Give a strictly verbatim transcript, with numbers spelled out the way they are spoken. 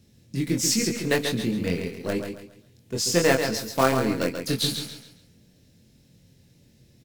you can see the connection being made. Like, the synapse is finally, like, to just